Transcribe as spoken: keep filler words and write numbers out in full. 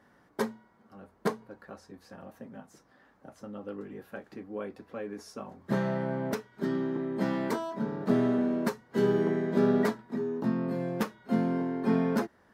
kind of percussive sound. I think that's that's another really effective way to play this song.